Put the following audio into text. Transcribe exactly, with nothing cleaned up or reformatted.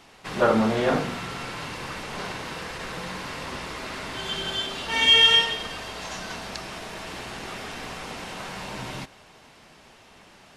de armonía.